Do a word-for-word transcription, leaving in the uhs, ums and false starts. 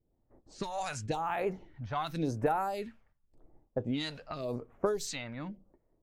Saul has died. Jonathan has died at the end of First Samuel.